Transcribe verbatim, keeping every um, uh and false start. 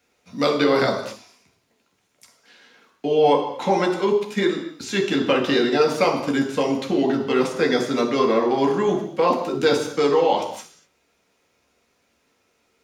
Men det har hänt. Och kommit upp till cykelparkeringen samtidigt som tåget börjar stänga sina dörrar och ropat desperat: